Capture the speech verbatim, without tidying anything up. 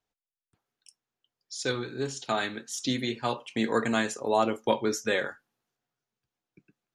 So this time Stevie helped me organize a lot of what was there.